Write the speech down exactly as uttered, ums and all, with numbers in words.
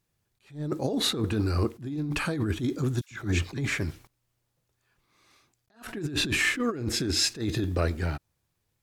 can also denote the entirety of the Jewish nation. After this assurance is stated by God,